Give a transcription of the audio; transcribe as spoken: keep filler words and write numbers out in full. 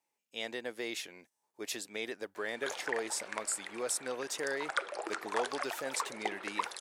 and innovation, which has made it the brand of choice amongst the U S military, the global defense community,